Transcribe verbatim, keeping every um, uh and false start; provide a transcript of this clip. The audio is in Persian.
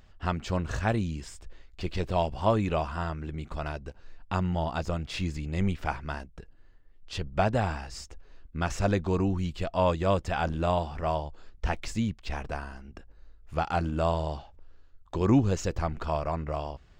همچون خری است که کتابهایی را حمل می کند اما از آن چیزی نمی فهمد. چه بد است مثل گروهی که آیات الله را تکذیب کردند و الله گروه ستمکاران را